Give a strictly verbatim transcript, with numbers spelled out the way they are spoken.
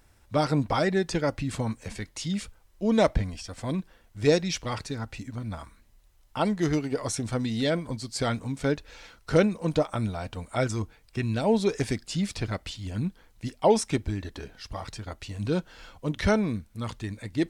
waren beide Therapieformen effektiv, unabhängig davon, wer die Sprachtherapie übernahm. Angehörige aus dem familiären und sozialen Umfeld können unter Anleitung also genauso effektiv therapieren wie ausgebildete Sprachtherapierende und können nach den Ergebnissen